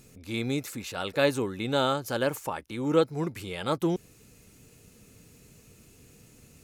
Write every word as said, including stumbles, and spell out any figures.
गेमींत फिशालकाय जोडली ना जाल्यार फाटीं उरत म्हूण भियेना तूं?